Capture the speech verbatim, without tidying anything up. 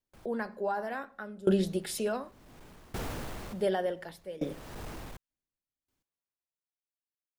una quadra amb jurisdicció de la del castell.